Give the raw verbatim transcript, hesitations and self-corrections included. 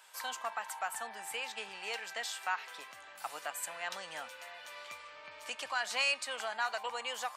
com a participação dos ex-guerrilheiros das Farc. A votação é amanhã. Fique com a gente, o Jornal da Globo News já